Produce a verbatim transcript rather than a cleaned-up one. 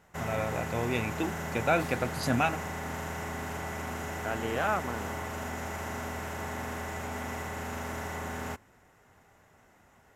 La verdad, todo bien. ¿Y tú? ¿Qué tal? ¿Qué tal tu semana? Calidad, mano.